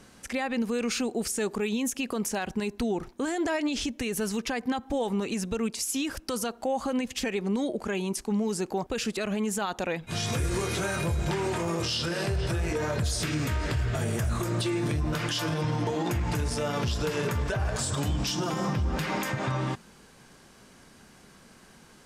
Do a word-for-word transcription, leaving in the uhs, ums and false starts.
Скрябін вирушив у всеукраїнський концертний тур. Легендарні хіти зазвучать наповну і зберуть всіх, хто закоханий в чарівну українську музику, пишуть організатори. Можливо, треба було жити, як всі, а я хотів інакшим бути завжди так скучно.